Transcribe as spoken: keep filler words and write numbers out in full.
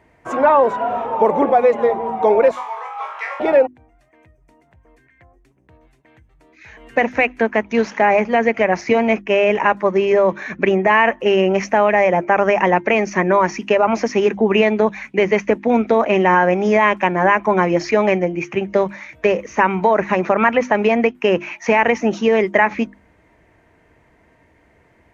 Asignados por culpa de este Congreso. ¿Quieren? Perfecto, Katiuska, es las declaraciones que él ha podido brindar en esta hora de la tarde a la prensa, ¿no? Así que vamos a seguir cubriendo desde este punto en la avenida Canadá con aviación en el distrito de San Borja. Informarles también de que se ha restringido el tráfico